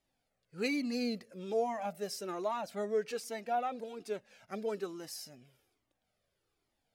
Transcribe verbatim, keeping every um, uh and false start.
We need more of this in our lives, where we're just saying, God, I'm going to, I'm going to listen.